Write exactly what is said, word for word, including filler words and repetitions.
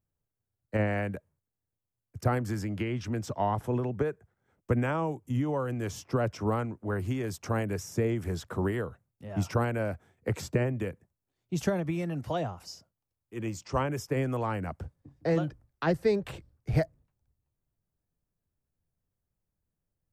And at times his engagement's off a little bit. But now you are in this stretch run where he is trying to save his career. Yeah. He's trying to extend it. He's trying to be in in playoffs. And he's trying to stay in the lineup. And Let- I think he-